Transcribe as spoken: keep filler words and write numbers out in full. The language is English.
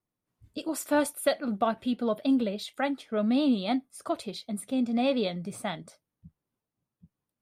It was first settled by people of English, French, Romanian, Scottish and Scandinavian descent.